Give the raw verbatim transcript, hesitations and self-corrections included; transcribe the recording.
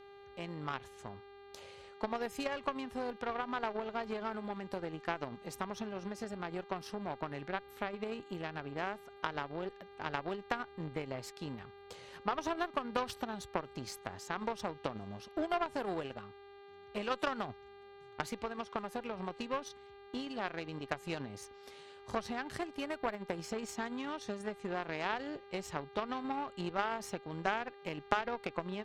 en marzo. Como decía al comienzo del programa, la huelga llega en un momento delicado. Estamos en los meses de mayor consumo, con el Black Friday y la Navidad a la, vuel- a la vuelta de la esquina. Vamos a hablar con dos transportistas, ambos autónomos. Uno va a hacer huelga, el otro no. Así podemos conocer los motivos y las reivindicaciones. José Ángel tiene cuarenta y seis años, es de Ciudad Real, es autónomo y va a secundar el paro que comienza